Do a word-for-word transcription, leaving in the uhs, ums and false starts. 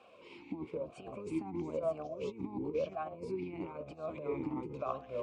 Motocikl sa Boezio uživo koji organizuje Radio Beograd dva.